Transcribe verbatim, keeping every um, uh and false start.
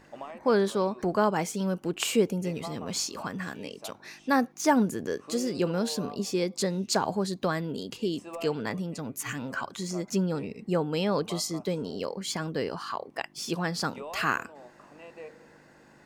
或者说不告白是因为不确定这女生有没有喜欢他那种。那这样子的就是有没有什么一些征兆或是端倪可以给我们男听众参考，就是金牛女有没有就是对你有相对有好感，喜欢上他。